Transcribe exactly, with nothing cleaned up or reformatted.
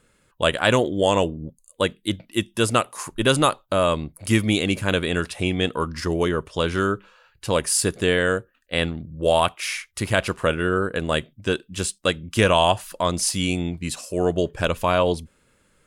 Like, I don't want to, like, it, it does not, it does not um, give me any kind of entertainment or joy or pleasure to, like, sit there and watch To Catch a Predator and, like, the just, like, get off on seeing these horrible pedophiles